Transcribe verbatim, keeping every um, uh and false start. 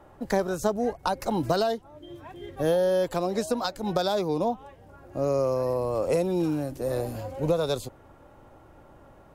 ከህብረተሰቡ አቅም በላይ ከመንግስትም አቅም በላይ ሆኖ ይሄን ጉዳት አደረሰ